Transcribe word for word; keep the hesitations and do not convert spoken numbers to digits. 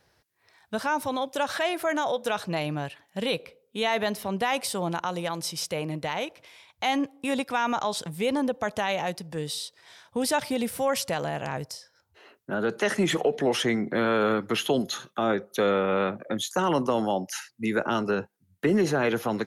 We gaan van opdrachtgever naar opdrachtnemer. Rick, jij bent van Dijkzone Alliantie Steenendijk en jullie kwamen als winnende partij uit de bus. Hoe zag jullie voorstel eruit? Nou, de technische oplossing uh, bestond uit uh, een stalen damwand die we aan de binnenzijde van de